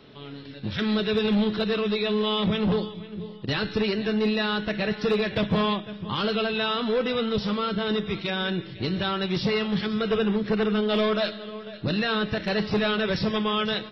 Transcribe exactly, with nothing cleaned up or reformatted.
Muhammad bin മുൻഖദിർ റളിയല്ലാഹു അൻഹു രാത്രി എന്തെന്നില്ലാത്ത കരച്ചിൽ കേട്ടപ്പോ ആളുകളെല്ലാം ഓടി വന്നു സമാധാനിപ്പിക്കാൻ. എന്താണ് വിഷയം? മുഹമ്മദ് ബിൻ മുൻഖദിർ തങ്ങളോട് വല്ലാത്ത കരച്ചിലാണ്, വിഷമമാണ്.